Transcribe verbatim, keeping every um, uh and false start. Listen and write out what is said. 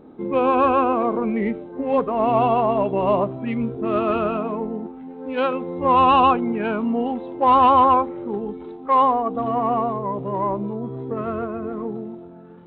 Vernicu dava simteu, el sanjemus fascius cadava nu seu.